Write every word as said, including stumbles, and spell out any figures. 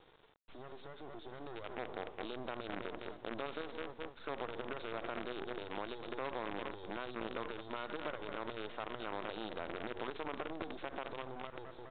Señor, estás funcionando de a poco, lentamente. Entonces, yo por ejemplo soy bastante eh, molesto con que nadie me toque el mate para que no me desarmen la montañita, ¿entendés? Por eso me permite quizás estar tomando un mate